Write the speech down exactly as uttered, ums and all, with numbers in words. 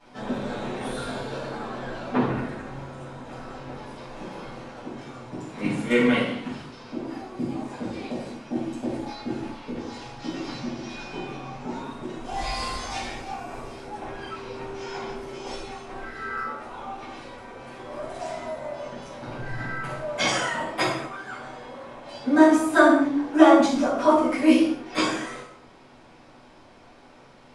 Experiment. My son ran to the apothecary.